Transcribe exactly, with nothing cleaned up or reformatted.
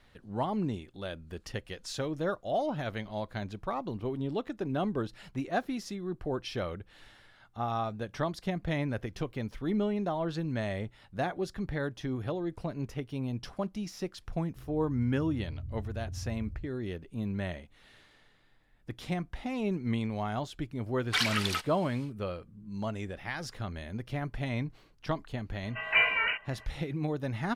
Romney led the ticket. So they're all having all kinds of problems. But when you look at the numbers, the F E C report showed uh, that Trump's campaign, that they took in three million dollars in May, that was compared to Hillary Clinton taking in twenty-six point four million dollars over that same period in May. The campaign, meanwhile, speaking of where this money is going, the money that has come in, the campaign, Trump campaign, has paid more than half